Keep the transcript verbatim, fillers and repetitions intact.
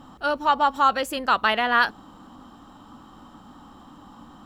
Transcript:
เออพอพอพอไปซีนต่อไปได้ละ